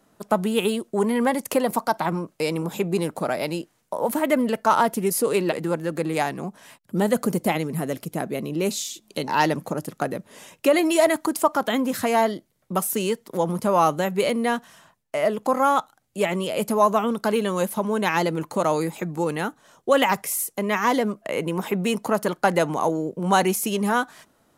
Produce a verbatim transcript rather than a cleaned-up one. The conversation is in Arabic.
طبيعي، وما نتكلم فقط عن يعني محبين الكرة. يعني وفي واحدة من اللقاءات اللي سئل إدواردو غاليانو ماذا كنت تعني من هذا الكتاب، يعني ليش يعني عالم كرة القدم؟ قال إني أنا كنت فقط عندي خيال بسيط ومتواضع بأن القراء يعني يتواضعون قليلا ويفهمون عالم الكرة ويحبونه، والعكس أن عالم يعني محبين كرة القدم أو ممارسينها